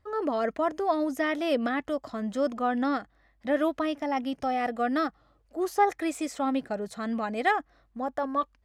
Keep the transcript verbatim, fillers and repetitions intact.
भरपर्दो औजारले माटो खनजोत गर्न र रोपाइँका लागि तयार गर्न कुशल कृषि श्रमिकहरू छन् भनेर म त मक्क